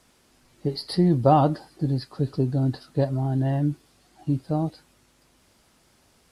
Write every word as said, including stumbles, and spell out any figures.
"It's too bad that he's quickly going to forget my name," he thought.